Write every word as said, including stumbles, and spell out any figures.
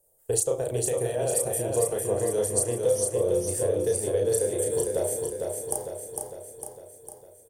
Esto permite crear hasta cinco recorridos distintos con diferentes niveles de dificultad.